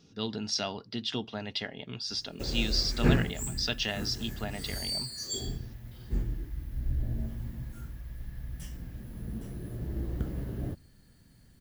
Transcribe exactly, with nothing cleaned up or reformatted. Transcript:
build and sell digital planetarium systems use Stellarium, such as ePlanetarium.